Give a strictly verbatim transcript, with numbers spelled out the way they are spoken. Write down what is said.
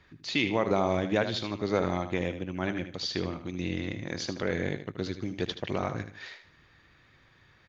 Sì, guarda, i viaggi sono una cosa che bene o male mi appassiona, quindi è sempre qualcosa di cui mi piace parlare.